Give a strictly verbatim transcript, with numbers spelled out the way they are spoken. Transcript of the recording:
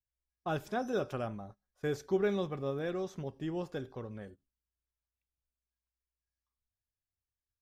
Al final de la trama, se descubren los verdaderos motivos del coronel.